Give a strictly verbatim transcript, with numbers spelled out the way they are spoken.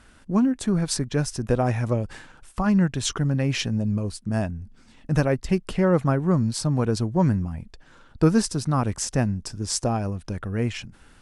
One or two have suggested that I have a finer discrimination than most men, and that I take care of my rooms somewhat as a woman might, though this does not extend to the style of decoration.